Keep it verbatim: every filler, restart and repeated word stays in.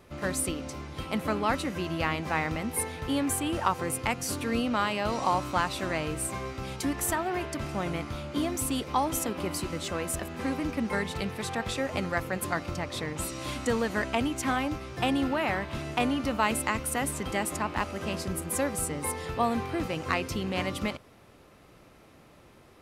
per seat. And for larger V D I environments, E M C offers Extreme I O all-flash arrays. To accelerate deployment, E M C also gives you the choice of proven converged infrastructure and reference architectures. Deliver anytime, anywhere, any device access to desktop applications and services while improving I T management